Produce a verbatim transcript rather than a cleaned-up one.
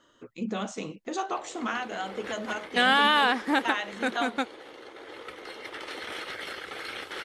Então, assim, eu já tô acostumada a ter que andar tempo em todos os Ah! lugares. Então,